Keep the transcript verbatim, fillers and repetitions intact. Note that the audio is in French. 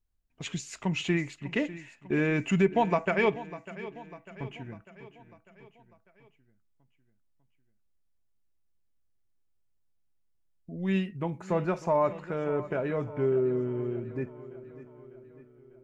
Parce que, c- comme je t'ai expliqué, euh, tout dépend de la période quand tu viens. Oui, donc ça veut dire ça va être euh, période de, d'été